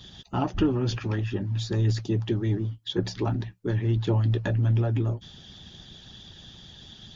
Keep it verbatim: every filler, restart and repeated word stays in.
After Restoration, Say escaped to Vevey, Switzerland, where he joined Edmund Ludlow.